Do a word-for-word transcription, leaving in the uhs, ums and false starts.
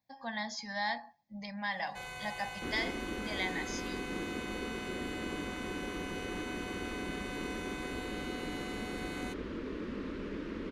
con la ciudad de Malabo, la capital de la nación.